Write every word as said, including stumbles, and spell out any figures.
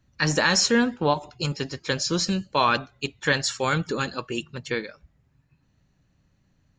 As the astronaut walked into the translucent pod, it transformed to an opaque material.